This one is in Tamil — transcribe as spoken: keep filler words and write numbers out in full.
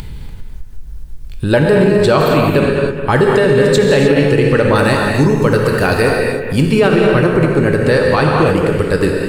லண்டனில் ஜாஃப்ரியிடம் அடுத்த மெர்ச்சன்ட் ஐவரி திரைப்படமான குரு படத்துக்காக இந்தியாவில் படப்பிடிப்பு நடத்த வாய்ப்பு அளிக்கப்பட்டது.